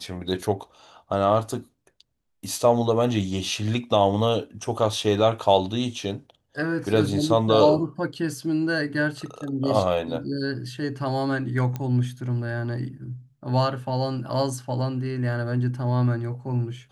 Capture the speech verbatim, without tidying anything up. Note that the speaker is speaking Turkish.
için bir de çok hani artık İstanbul'da bence yeşillik namına çok az şeyler kaldığı için Evet, biraz insan özellikle da Avrupa kesiminde gerçekten aynı. yeşil e, şey tamamen yok olmuş durumda yani. Var falan, az falan değil yani, bence tamamen yok olmuş.